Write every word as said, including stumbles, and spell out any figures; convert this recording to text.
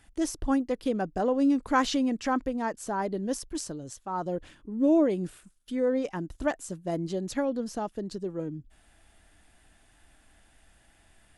At this point there came a bellowing and crashing and tramping outside, and Miss Priscilla's father, roaring fury and threats of vengeance, hurled himself into the room.